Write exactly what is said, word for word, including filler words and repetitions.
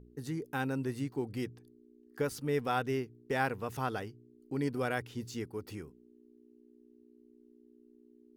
जी आनन्दजीको गीत कसमे वादे प्यार वफालाई उनीद्वारा खिचिएको थियो।